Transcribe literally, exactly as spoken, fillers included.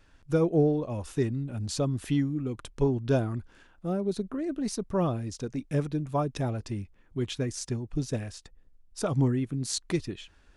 Though all are thin and some few looked pulled down, I was agreeably surprised at the evident vitality which they still possessed. Some were even skittish.